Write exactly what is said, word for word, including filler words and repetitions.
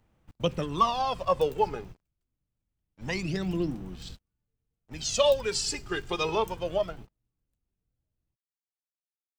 But the love of a woman made him lose. And he sold his secret for the love of a woman.